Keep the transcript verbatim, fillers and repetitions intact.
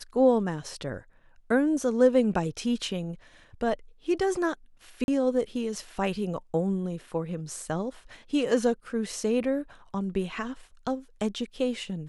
schoolmaster, earns a living by teaching, but he does not feel that he is fighting only for himself. He is a crusader on behalf of education.